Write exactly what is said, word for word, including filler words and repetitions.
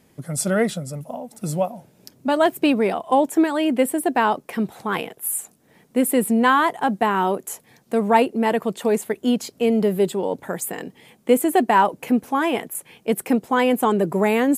considerations involved as well. But let's be real. Ultimately, this is about compliance. This is not about the right medical choice for each individual person. This is about compliance. It's compliance on the grand